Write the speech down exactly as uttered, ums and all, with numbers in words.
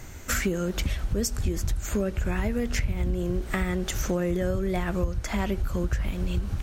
field was used for driver training and for low-level tactical training.